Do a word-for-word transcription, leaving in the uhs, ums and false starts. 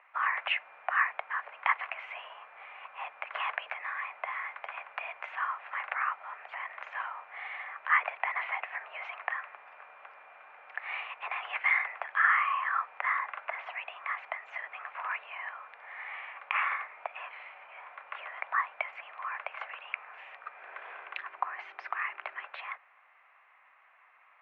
large part of the efficacy. It can't be denied that it did solve my problems, and so I did benefit from using them. In any event, I hope that this reading has been soothing for you, and if you would like to see more of these readings, of course subscribe to my channel.